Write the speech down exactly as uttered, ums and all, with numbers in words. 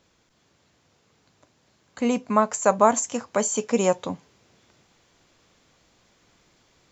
клип макса барских по секрету